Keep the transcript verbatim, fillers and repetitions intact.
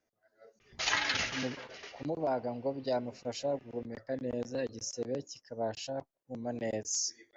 Kumubaga ngo byamufasha guhumeka neza, igisebe kikabasha kuma neza.